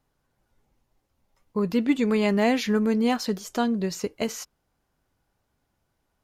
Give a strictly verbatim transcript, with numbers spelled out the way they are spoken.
Au début du Moyen Âge, l'aumônière se distingue de ses s.